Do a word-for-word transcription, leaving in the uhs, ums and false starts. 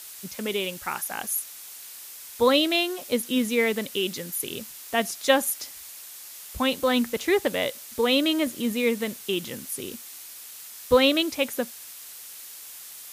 intimidating process. Blaming is easier than agency. That's just point blank the truth of it. Blaming is easier than agency. Blaming takes the